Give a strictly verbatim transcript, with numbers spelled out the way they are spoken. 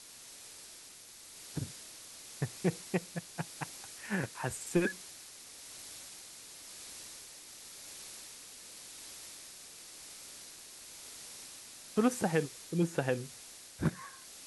حسيت. فلوسها حلو، فلوسها حلو.